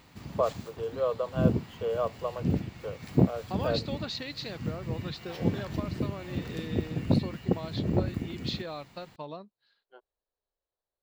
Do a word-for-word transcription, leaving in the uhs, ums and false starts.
farklı geliyor. Adam her şeye atlamak istiyor. Her Ama her... işte o da şey için yapıyor abi. O da işte onu yaparsam hani e, bir sonraki maaşımda iyi bir şey artar falan.